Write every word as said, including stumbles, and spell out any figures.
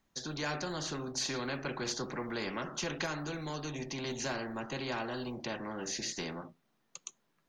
studiata una soluzione per questo problema cercando il modo di utilizzare il materiale all'interno del sistema.